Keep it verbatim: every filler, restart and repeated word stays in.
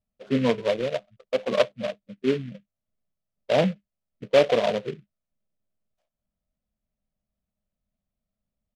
سفينة صغيرة أنت تاكل أصلا أسماكين فاهم؟ بتاكل على طول.